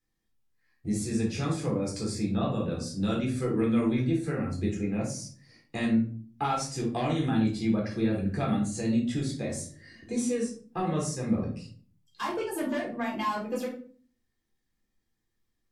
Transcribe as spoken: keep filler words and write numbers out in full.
This is a chance for us to see no others, no, differ no real difference between us, and ask to all humanity what we have in common, send it to space. This is almost symbolic. I think it's important right now because we're